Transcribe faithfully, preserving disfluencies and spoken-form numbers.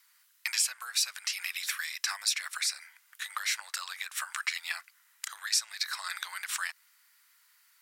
In December of seventeen eighty-three, Thomas Jefferson, congressional delegate from Virginia, who recently declined going to France,